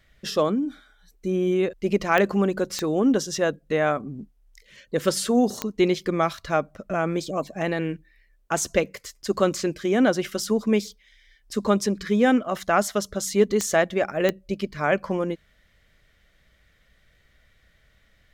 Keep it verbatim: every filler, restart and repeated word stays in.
Schon. Die digitale Kommunikation, das ist ja der, der Versuch, den ich gemacht habe, mich auf einen Aspekt zu konzentrieren. Also ich versuche mich zu konzentrieren auf das, was passiert ist, seit wir alle digital kommunizieren.